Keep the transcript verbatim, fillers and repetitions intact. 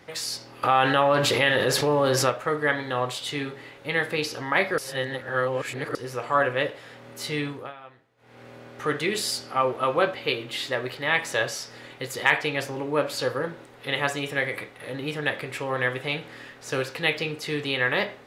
Uh, knowledge and as well as uh, programming knowledge to interface a micro is the heart of it to um, produce a, a web page that we can access. It's acting as a little web server, and it has an Ethernet an Ethernet controller and everything, so it's connecting to the internet.